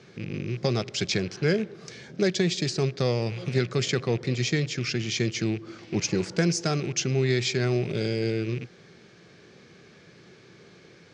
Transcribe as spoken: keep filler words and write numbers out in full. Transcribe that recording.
ponadprzeciętny. Najczęściej są to wielkości około pięćdziesięciu do sześćdziesięciu uczniów. Ten stan utrzymuje się